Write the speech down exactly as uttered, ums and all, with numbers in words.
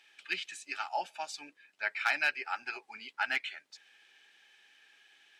Entspricht es Ihrer Auffassung, da keiner die andere Uni anerkennt?